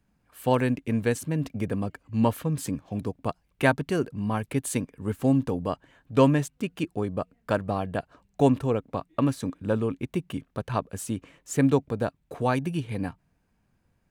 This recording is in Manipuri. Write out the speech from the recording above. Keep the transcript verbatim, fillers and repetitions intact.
ꯐꯣꯔꯦꯟ ꯏꯟꯚꯦꯁꯠꯃꯦꯟꯠꯒꯤꯗꯃꯛ ꯃꯐꯝꯁꯤꯡ ꯍꯣꯡꯗꯣꯛꯄ, ꯀꯦꯄꯤꯇꯦꯜ ꯃꯥꯔꯀꯦꯠꯁꯤꯡ ꯔꯤꯐꯣꯔꯝ ꯇꯧꯕ, ꯗꯣꯃꯦꯁꯇꯤꯛꯀꯤ ꯑꯣꯏꯕ ꯀꯔꯕꯥꯔꯗ ꯀꯣꯝꯊꯣꯔꯛꯄ ꯑꯃꯁꯨꯡ ꯂꯂꯣꯜ ꯏꯇꯤꯛꯀꯤ ꯄꯊꯥꯞ ꯑꯁꯤ ꯁꯦꯝꯗꯣꯛꯄꯗ ꯈ꯭ꯋꯥꯏꯗꯒꯤ ꯍꯦꯟꯅ